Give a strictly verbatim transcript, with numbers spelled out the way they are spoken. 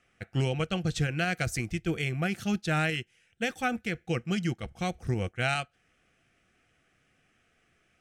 กลัวว่าต้องเผชิญหน้ากับสิ่งที่ตัวเองไม่เข้าใจและความเก็บกดเมื่ออยู่กับครอบครัวครับ